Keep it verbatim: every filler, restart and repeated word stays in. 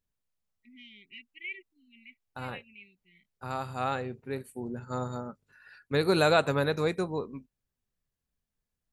हाँ अप्रैल फूल इसका हाँ रंग नहीं होता है। हाँ हाँ, अप्रैल फूल, हाँ हाँ। मेरे को लगा था, मैंने तो वही तो बो-